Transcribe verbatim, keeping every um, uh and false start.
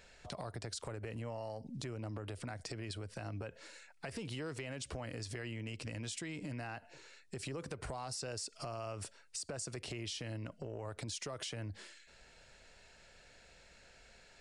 to architects quite a bit, and you all do a number of different activities with them. But I think your vantage point is very unique in the industry in that if you look at the process of specification or construction,